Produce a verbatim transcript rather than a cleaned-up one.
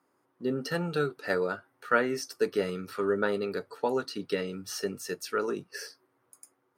Nintendo Power praised the game for remaining a quality game since its release.